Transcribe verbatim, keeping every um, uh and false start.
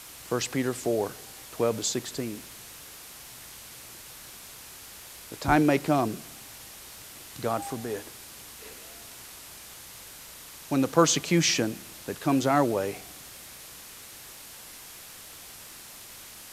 First Peter four, twelve to sixteen. The time may come, God forbid, when the persecution that comes our way